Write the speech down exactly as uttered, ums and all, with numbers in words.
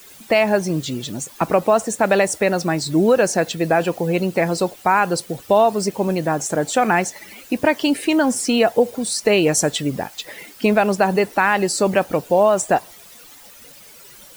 Terras indígenas. A proposta estabelece penas mais duras se a atividade ocorrer em terras ocupadas por povos e comunidades tradicionais e para quem financia ou custeia essa atividade. Quem vai nos dar detalhes sobre a proposta